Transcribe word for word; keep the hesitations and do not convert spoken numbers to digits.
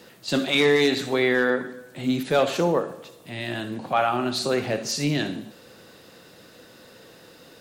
some areas where he fell short and quite honestly had sinned.